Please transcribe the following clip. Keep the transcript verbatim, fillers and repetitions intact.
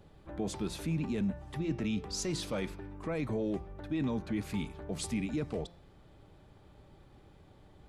Posbus vier een twee drie ses vyf Craig Hall twee nul twee vier of stuur 'n e-pos